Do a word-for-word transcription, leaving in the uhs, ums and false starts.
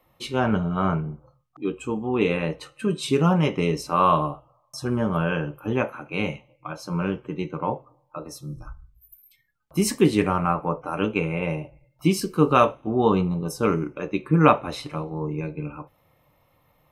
이 시간은 요초부의 척추 질환에 대해서 설명을 간략하게 말씀을 드리도록 하겠습니다. 디스크 질환하고 다르게 디스크가 부어 있는 것을 레디큘러 팟이라고 이야기를 하고,